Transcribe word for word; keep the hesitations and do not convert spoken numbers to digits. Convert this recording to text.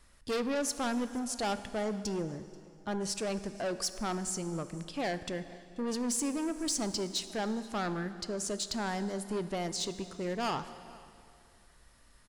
Gabriel's farm had been stocked by a dealer. On the strength of Oak's promising look and character, he was receiving a percentage from the farmer till such time as the advance should be cleared off.